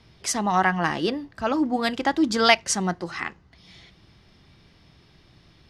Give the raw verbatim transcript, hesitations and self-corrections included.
sama orang lain kalau hubungan kita tuh jelek sama Tuhan.